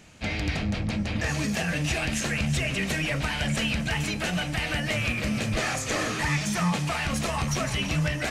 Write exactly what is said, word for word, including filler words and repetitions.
Man without a country, danger to your policy, flashing from a family. Bastard, hacksaw, vile star, crushing human rights.